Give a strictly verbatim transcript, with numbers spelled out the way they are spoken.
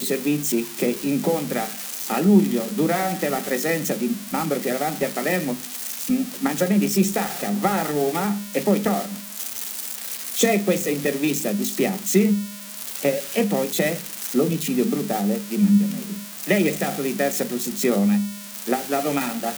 servizi che incontra a luglio durante la presenza di Mambro Fioravanti a Palermo, Mangiamendi si stacca, va a Roma e poi torna. C'è questa intervista di Spiazzi eh, e poi c'è l'omicidio brutale di Mangiamendi. Lei è stato di terza posizione. La, la domanda,